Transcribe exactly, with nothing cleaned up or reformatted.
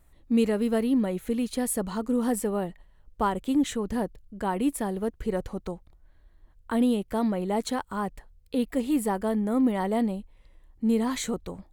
मी रविवारी मैफिलीच्या सभागृहाजवळ पार्किंग शोधत गाडी चालवत फिरत होतो आणि एका मैलाच्या आत एकही जागा न मिळाल्याने निराश होतो.